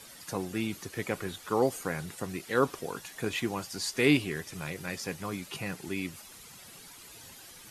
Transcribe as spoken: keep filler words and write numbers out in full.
to leave to pick up his girlfriend from the airport because she wants to stay here tonight. And I said, no, you can't leave